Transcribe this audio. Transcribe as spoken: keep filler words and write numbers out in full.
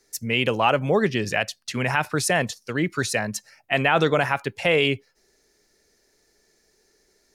made a lot of mortgages at two and a half percent, three percent, and now they're going to have to pay